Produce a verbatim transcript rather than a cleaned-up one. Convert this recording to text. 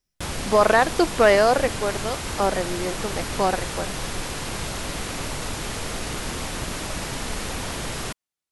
¿Borrar tu peor recuerdo o revivir tu mejor recuerdo?